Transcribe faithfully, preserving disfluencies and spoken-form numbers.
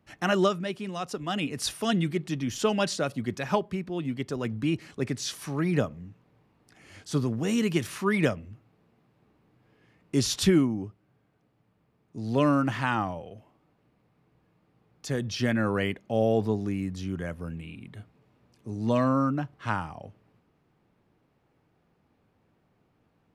And I love making lots of money. It's fun. You get to do so much stuff. You get to help people. You get to like be like, it's freedom. So the way to get freedom is to learn how to generate all the leads you'd ever need. Learn how.